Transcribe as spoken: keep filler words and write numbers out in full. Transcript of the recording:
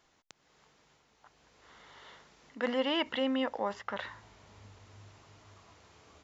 галерея премии оскар